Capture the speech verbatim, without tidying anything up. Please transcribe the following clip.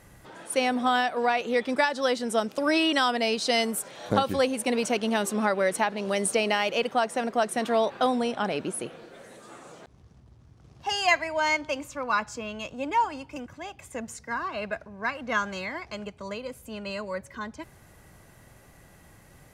Sam Hunt right here. Congratulations on three nominations. Thank Hopefully you. He's going to be taking home some hardware. It's happening Wednesday night, eight o'clock, seven o'clock Central, only on A B C. Hey everyone, thanks for watching. You know, you can click subscribe right down there and get the latest C M A Awards content.